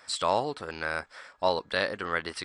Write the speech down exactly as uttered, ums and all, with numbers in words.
installed and uh, all updated and ready to